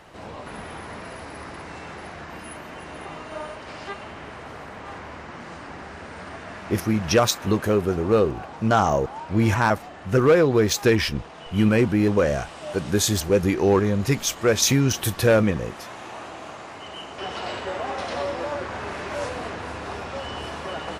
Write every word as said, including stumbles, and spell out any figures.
If we just look over the road, now, we have the railway station. You may be aware that this is where the Orient Express used to terminate.